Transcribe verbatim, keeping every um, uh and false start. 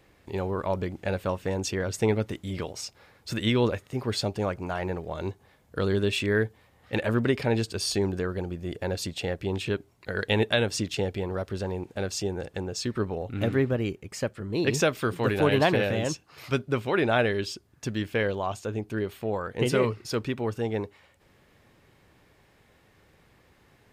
you know, we're all big N F L fans here. I was thinking about the Eagles. So the Eagles, I think, were something like nine and one earlier this year, and everybody kind of just assumed they were going to be the N F C championship or N F C champion representing N F C in the in the Super Bowl. Mm-hmm. Everybody except for me, except for 49ers, the 49er fans. Fan. But the 49ers, to be fair, lost I think three of four, and they so did. so people were thinking,